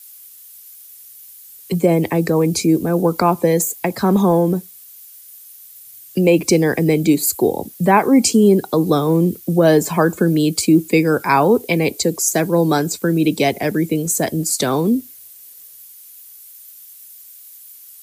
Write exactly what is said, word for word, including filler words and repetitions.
Then I go into my work office, I come home, make dinner, and then do school. That routine alone was hard for me to figure out, and it took several months for me to get everything set in stone.